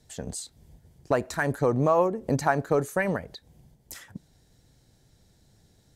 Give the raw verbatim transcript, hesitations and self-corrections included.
options, like timecode mode and timecode frame rate.